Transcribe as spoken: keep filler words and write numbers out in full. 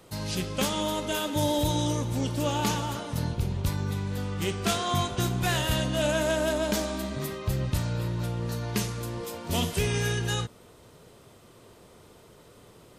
J'ai tant d'amour pour toi et tant de peine quand tu